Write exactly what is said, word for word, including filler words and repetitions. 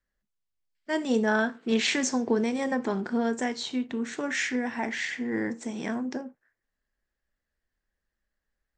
那你呢？你是从国内念的本科，再去读硕士，还是怎样的？